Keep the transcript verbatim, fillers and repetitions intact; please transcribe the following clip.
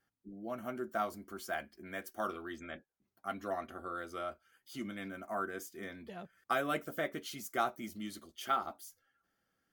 one hundred thousand percent. And that's part of the reason that I'm drawn to her as a human and an artist. And yeah. I like the fact that she's got these musical chops.